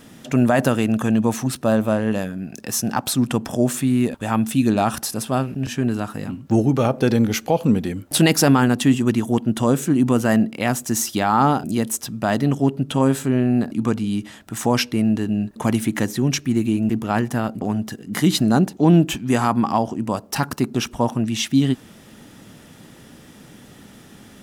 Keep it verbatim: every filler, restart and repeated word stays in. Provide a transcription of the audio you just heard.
Stunden weiterreden können über Fußball, weil ähm, er ist ein absoluter Profi. Wir haben viel gelacht. Das war eine schöne Sache, ja. Worüber habt ihr denn gesprochen mit ihm? Zunächst einmal natürlich über die Roten Teufel, über sein erstes Jahr jetzt bei den Roten Teufeln, über die bevorstehenden Qualifikationsspiele gegen Gibraltar und Griechenland. Und wir haben auch über Taktik gesprochen, wie schwierig